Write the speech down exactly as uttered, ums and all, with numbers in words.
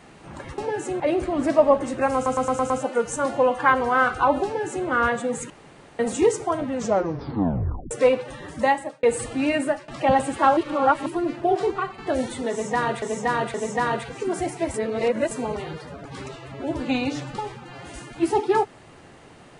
Inclusive, eu vou pedir para a nossa, nossa, nossa, nossa produção colocar no ar algumas imagens que disponibilizaram a respeito dessa pesquisa, que ela se está lá, foi um pouco impactante, não é verdade? É verdade, é verdade. O que vocês percebem nesse momento? O risco. Isso aqui é o